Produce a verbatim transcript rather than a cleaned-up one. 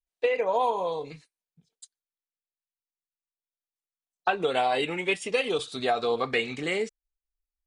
Però, allora, in università io ho studiato, vabbè, inglese.